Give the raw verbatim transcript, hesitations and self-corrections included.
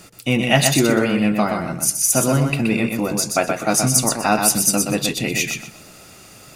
In estuarine environments, settling can be influenced by the presence or absence of vegetation.